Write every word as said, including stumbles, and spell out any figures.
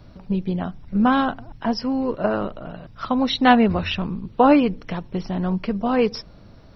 میبینم. من از او خاموش نمی باشم، باید گپ بزنم که باید